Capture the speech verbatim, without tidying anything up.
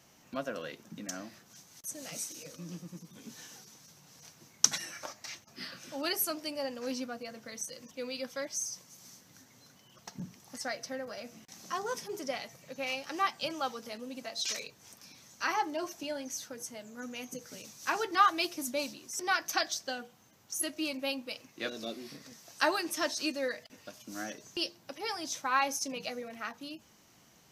motherly, you know? So nice of you. What is something that annoys you about the other person? Can we go first? That's right, turn away. I love him to death, okay? I'm not in love with him, let me get that straight. I have no feelings towards him romantically. I would not make his babies. I would not touch the Zippy and Bang Bang. Yep. I wouldn't touch either. Left and right. He apparently tries to make everyone happy.